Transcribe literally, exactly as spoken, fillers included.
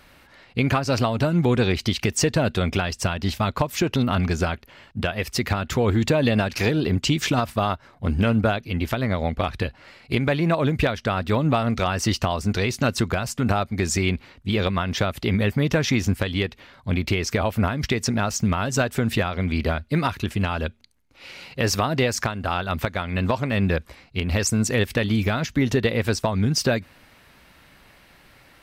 In Kaiserslautern wurde richtig gezittert und gleichzeitig war Kopfschütteln angesagt, da F C K-Torhüter Lennart Grill im Tiefschlaf war und Nürnberg in die Verlängerung brachte. Im Berliner Olympiastadion waren dreißigtausend Dresdner zu Gast und haben gesehen, wie ihre Mannschaft im Elfmeterschießen verliert. Und die T S G Hoffenheim steht zum ersten Mal seit fünf Jahren wieder im Achtelfinale. Es war der Skandal am vergangenen Wochenende. In Hessens elfter Liga spielte der F S V Münster